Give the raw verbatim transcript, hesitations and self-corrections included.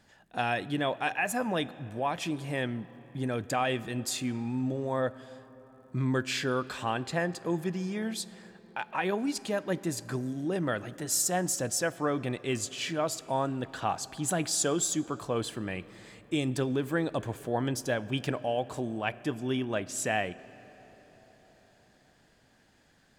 Uh, you know, as I'm like watching him, you know, dive into more mature content over the years, I, I always get like this glimmer, like this sense that Seth Rogen is just on the cusp. He's like so super close for me in delivering a performance that we can all collectively like say,